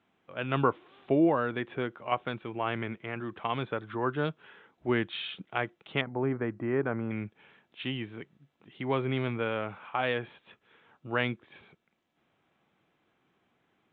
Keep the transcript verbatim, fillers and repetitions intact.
at number four, they took offensive lineman Andrew Thomas out of Georgia, which I can't believe they did. I mean, geez, he wasn't even the highest ranked